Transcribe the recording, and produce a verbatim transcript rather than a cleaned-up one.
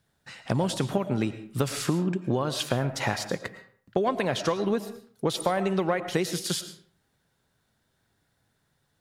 And most importantly, the food was fantastic. But one thing I struggled with was finding the right places to